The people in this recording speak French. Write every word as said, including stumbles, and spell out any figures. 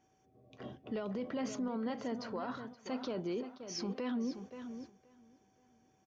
Leurs déplacements natatoires, saccadés, sont permis.